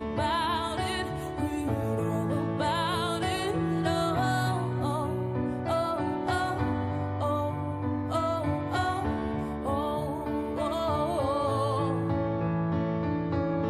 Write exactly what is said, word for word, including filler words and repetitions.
about it, read all about it. Oh, oh, oh, oh, oh, oh, oh, oh, oh.